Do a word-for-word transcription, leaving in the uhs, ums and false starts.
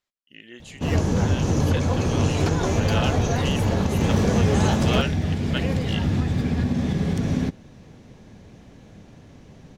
Il étudie au Centre de Montréal, puis il fait du et